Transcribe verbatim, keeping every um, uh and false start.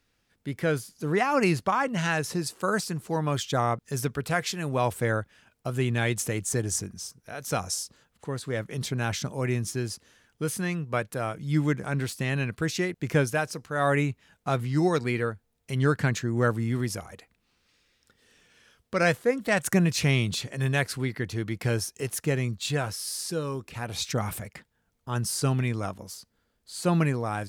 Because the reality is Biden has his first and foremost job is the protection and welfare of the United States citizens. That's us. Of course, we have international audiences listening, but uh, you would understand and appreciate because that's a priority of your leader in your country, wherever you reside. But I think that's going to change in the next week or two because it's getting just so catastrophic on so many levels. So many lives